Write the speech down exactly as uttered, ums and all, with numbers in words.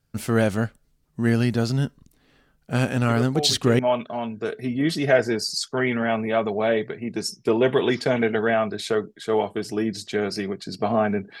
forever, really, doesn't it? Uh, in Ireland, which is great. On, on the, he usually has his screen around the other way, but he just deliberately turned it around to show show off his Leeds jersey, which is behind. And